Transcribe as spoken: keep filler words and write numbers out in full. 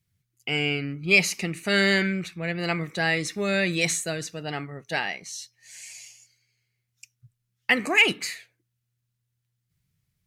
And yes, confirmed, whatever the number of days were, yes, those were the number of days. And great.